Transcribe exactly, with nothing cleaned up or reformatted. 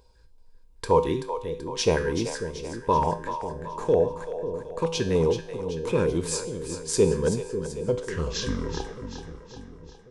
toddy, cherries, bark, cork, cochineal, cloves, cinnamon, and cassia.